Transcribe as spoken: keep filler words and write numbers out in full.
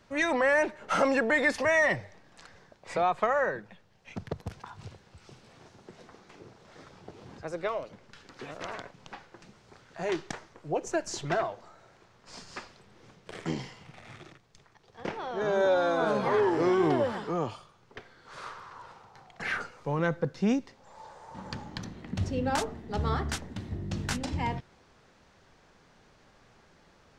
You, man. I'm your biggest fan. So I've heard. How's it going? All right. Hey, what's that smell? Oh. Yeah. Ooh. Ooh. Bon appetit. Timo, Lamont, you have